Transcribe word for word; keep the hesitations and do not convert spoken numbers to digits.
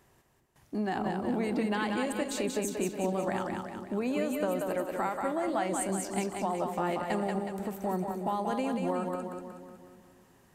No, no we do not use the cheapest people around. We use those that are properly licensed and qualified and will perform quality work